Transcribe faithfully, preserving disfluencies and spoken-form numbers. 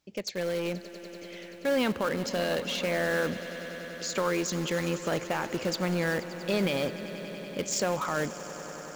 I think it's really, really important to share stories and journeys like that, because when you're in it, it's so hard